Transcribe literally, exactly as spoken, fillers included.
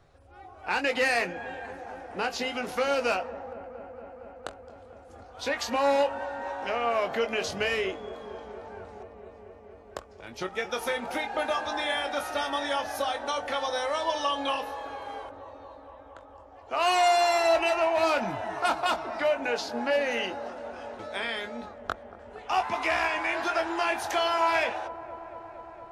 And again, that's even further. Six more. Oh, goodness me. And should get the same treatment up in the air, this time on the offside. No cover there, over long off. Oh, another one. Goodness me. And up again into the night sky.